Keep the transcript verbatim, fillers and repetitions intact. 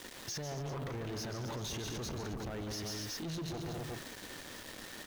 Ese año realizaron conciertos por el país y su